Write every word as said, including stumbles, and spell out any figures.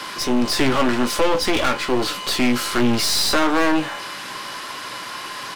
It's in two hundred forty, actuals two thirty-seven.